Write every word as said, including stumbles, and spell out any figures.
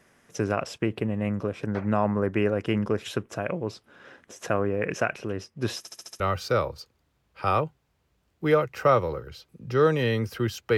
that speaking in English, and there'd normally be like English subtitles to tell you it's actually just ourselves. How? We are travelers, journeying through space.